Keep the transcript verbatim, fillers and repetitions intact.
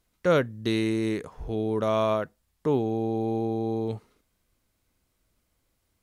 ਢੱਡੇ ਹੋੜਾ ਢੋ।